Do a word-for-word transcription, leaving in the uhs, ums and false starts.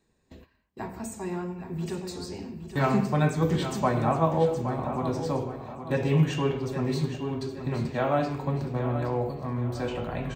ja, fast zwei Jahren wiederzusehen. Ja, es waren jetzt wirklich zwei Jahre auch, zwei Jahre, aber das ist auch ja dem geschuldet, dass man nicht so gut hin und her reisen konnte, weil man ja auch ähm, sehr stark eingeschränkt